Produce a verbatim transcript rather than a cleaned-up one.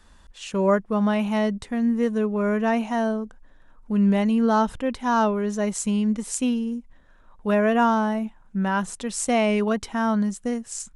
Short while my head turned thitherward I held, when many loftier towers I seemed to see, whereat I, Master, say, what town is this?